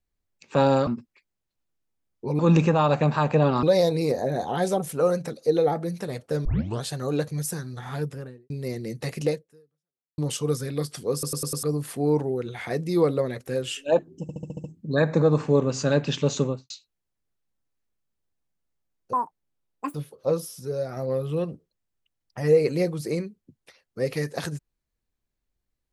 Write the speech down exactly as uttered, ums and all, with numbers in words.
فقول والله لي كده على كام حاجه كده من والله عندك. يعني انا عايز اعرف في الاول انت ايه الالعاب اللي انت لعبتها عشان اقول لك مثلا حاجات غير ان يعني انت اكيد لعبت مشهوره زي لاست اوف اس جاد اوف وور والحاجات دي ولا ما لعبتهاش؟ لعبت لعبت جاد اوف وور بس ما لعبتش لاست اوف اس. لاست اوف اس على امازون، هي ليها جزئين وهي كانت اخدت